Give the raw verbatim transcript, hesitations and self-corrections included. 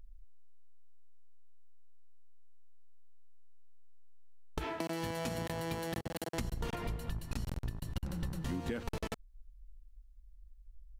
You def